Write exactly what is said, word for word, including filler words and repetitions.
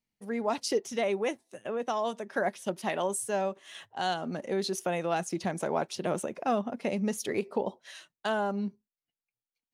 rewatch it today with with all of the correct subtitles. So um, it was just funny. The last few times I watched it, I was like, oh, okay, mystery, cool. Um,